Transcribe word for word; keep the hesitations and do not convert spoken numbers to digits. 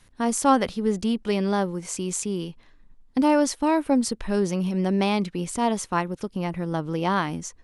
I saw that he was deeply in love with Cece, and I was far from supposing him the man to be satisfied with looking at her lovely eyes.